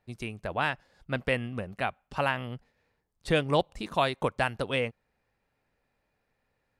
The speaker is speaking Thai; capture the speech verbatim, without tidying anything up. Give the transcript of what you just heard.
จริงๆแต่ว่ามันเป็นเหมือนกับพลังเชิงลบที่คอยกดดันตัวเอง